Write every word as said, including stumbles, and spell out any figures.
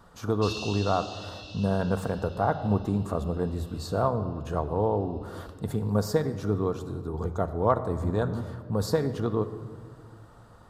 jogadores de qualidade na, na frente de ataque, o Moutinho, que faz uma grande exibição, o Jaló, o, enfim, uma série de jogadores, do Ricardo Horta, é evidente, uma série de jogadores...